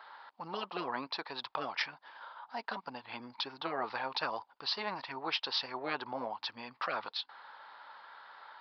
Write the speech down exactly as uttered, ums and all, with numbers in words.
When Lord Loring took his departure, I accompanied him to the door of the hotel, perceiving that he wished to say a word more to me in private.